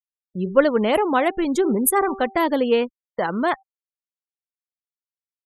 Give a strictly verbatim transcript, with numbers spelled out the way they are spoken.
இவ்வளவு நேரம் மழை பெஞ்சும் மின்சாரம் கட் ஆகலையே, செம்ம.